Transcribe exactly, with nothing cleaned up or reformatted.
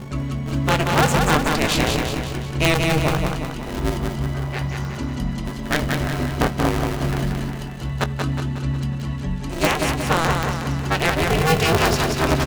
But it was a competition, and you won. Yes, fun, but everything I do has to